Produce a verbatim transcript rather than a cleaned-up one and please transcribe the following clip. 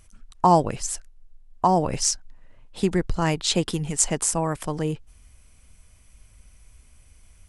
"Always, always," he replied, shaking his head sorrowfully.